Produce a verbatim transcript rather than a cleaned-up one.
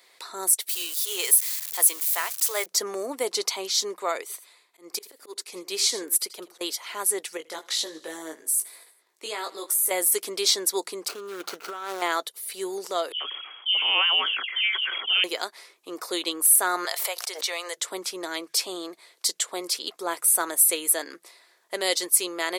past few years has in fact led to more vegetation growth and difficult conditions to complete hazard reduction burns. The outlook says the conditions will continue to dry out fuel load, including some affected during the twenty nineteen to twenty black summer season. Emergency management